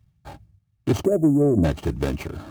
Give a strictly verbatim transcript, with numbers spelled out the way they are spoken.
Discover your next adventure